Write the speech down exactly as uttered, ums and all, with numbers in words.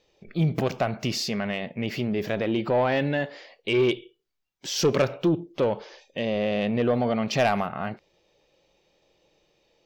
importantissima nei, nei film dei fratelli Coen, e soprattutto eh, nell'Uomo che non c'era, ma anche